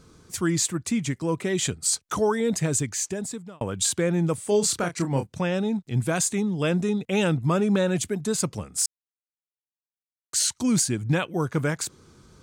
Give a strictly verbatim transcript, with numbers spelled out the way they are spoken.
Three strategic locations. Corient has extensive knowledge spanning the full spectrum of planning, investing, lending, and money management disciplines. Exclusive network of experts.